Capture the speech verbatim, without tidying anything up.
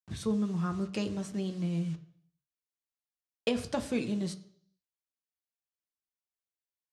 episode med Mohammed gav mig sådan en øh, efterfølgende